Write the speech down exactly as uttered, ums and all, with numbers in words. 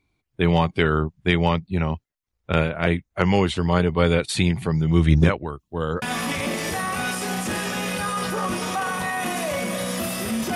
They want their, they want, you know, uh, I, I'm always reminded by that scene from the movie Network where